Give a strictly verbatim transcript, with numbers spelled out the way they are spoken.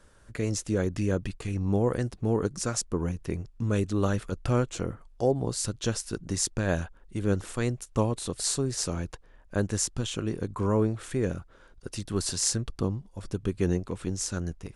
against the idea became more and more exasperating, made life a torture, almost suggested despair, even faint thoughts of suicide, and especially a growing fear that it was a symptom of the beginning of insanity.